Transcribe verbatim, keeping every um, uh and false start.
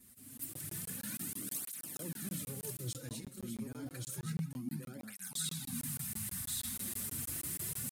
Algunes revoltes a Egipte i Iraq es feien nomenades.